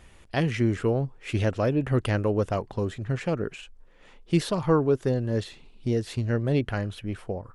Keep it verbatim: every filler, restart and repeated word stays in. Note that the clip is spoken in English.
As usual, she had lighted her candle without closing her shutters. He saw her within as he had seen her many times before.